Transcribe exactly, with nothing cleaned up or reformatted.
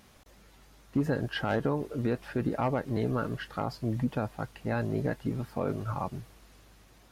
Diese Entscheidung wird für die Arbeitnehmer im Straßengüterverkehr negative Folgen haben.